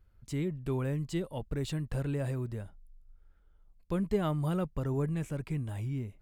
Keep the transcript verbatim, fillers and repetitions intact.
चे डोळ्यांचे ऑपरेशन ठरले आहे उद्या, पण ते आम्हाला परवडण्यासारखे नाहीये.